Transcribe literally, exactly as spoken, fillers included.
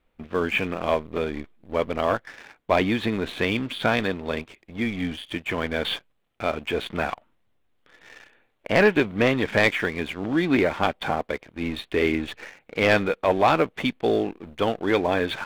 version of the webinar by using the same sign-in link you used to join us uh, just now. Additive manufacturing is really a hot topic these days, and a lot of people don't realize